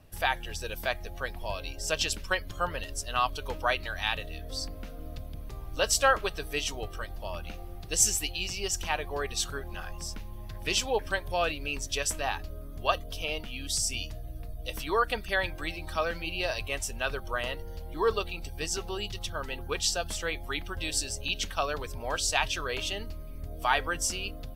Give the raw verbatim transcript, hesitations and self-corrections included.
factors that affect the print quality, such as print permanence and optical brightener additives. Let's start with the visual print quality. This is the easiest category to scrutinize. Visual print quality means just that. What can you see? If you are comparing Breathing Color Media against another brand, you are looking to visibly determine which substrate reproduces each color with more saturation, vibrancy,